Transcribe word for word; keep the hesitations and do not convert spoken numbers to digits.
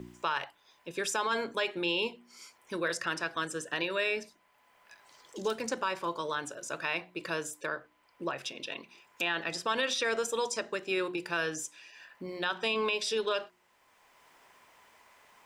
But if you're someone like me who wears contact lenses anyway, look into bifocal lenses, okay? Because they're life-changing. And I just wanted to share this little tip with you because nothing makes you look